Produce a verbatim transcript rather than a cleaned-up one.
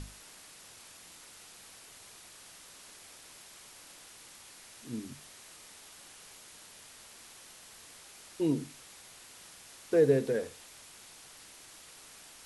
嗯嗯，对对对。